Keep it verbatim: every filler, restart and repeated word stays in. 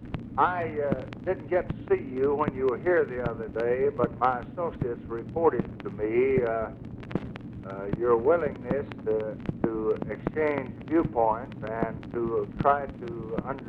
I uh, didn't get to see you when you were here the other day, but my associates reported to me uh, uh, your willingness to, to exchange viewpoints and to try to understand